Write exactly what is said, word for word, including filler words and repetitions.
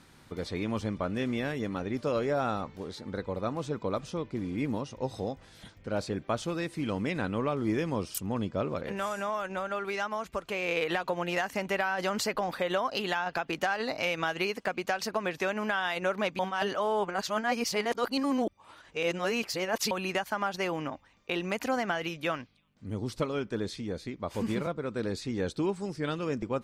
Porque seguimos en pandemia y en Madrid todavía pues recordamos el colapso que vivimos, ojo, tras el paso de Filomena, no lo olvidemos, Mónica Álvarez. No, no, no lo olvidamos porque la comunidad entera, John, se congeló y la capital, eh, Madrid, capital, se convirtió en una enorme mal obra zona y se le toquinunu. Eh, no dice, da movilidad a más de uno. El metro de Madrid, John. Me gusta lo del telesilla, sí, bajo tierra, pero telesilla. Estuvo funcionando veinticuatro